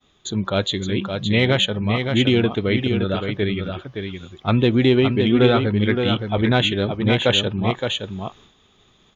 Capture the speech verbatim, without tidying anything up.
காட்சிகளை நேகா சர்மா வீடியோ எடுத்து வைத்திருந்ததாக தெரிகிறதாக தெரிகிறது அந்த வீடியோவை வெளியிடுவதாக மிரட்டி அவினாஷிடம் நேகா சர்மா